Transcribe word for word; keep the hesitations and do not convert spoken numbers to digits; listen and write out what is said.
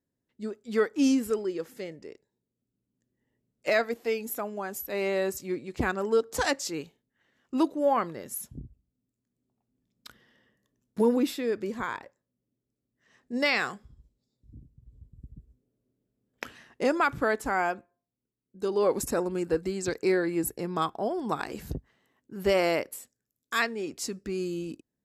You, you're easily offended. Everything someone says, you, you kind of a little touchy. Lukewarmness. When we should be hot. Now, in my prayer time, the Lord was telling me that these are areas in my own life that I need to be